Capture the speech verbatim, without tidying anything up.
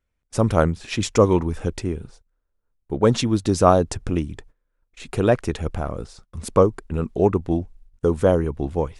Sometimes she struggled with her tears, but when she was desired to plead, she collected her powers and spoke in an audible, though variable voice.